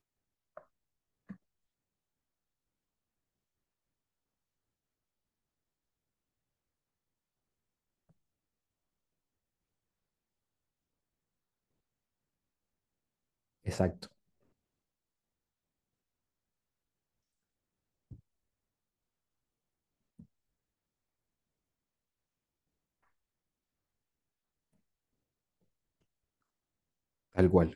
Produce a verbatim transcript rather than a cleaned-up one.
Exacto. Tal cual.